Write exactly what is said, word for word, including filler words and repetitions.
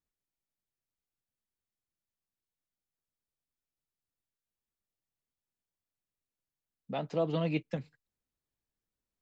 Ben Trabzon'a gittim.